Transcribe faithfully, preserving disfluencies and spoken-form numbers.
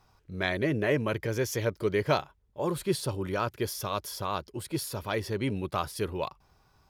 میں نے نئے مرکزِ صحت کو دیکھا اور اس کی سہولیات کے ساتھ ساتھ اس کی صفائی سے بھی متاثر ہوا۔